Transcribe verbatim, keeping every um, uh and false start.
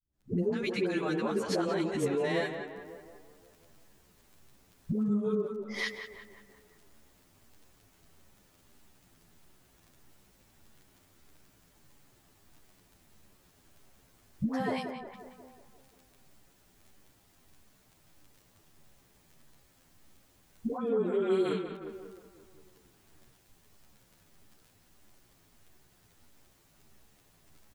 伸びてくるまで待つしかないんですよね。はい。うん